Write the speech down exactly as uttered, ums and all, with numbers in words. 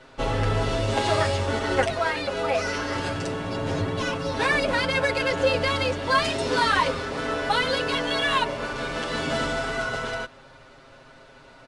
George, they're flying the plane. Barry, how never gonna see Danny's plane fly? Finally getting it up!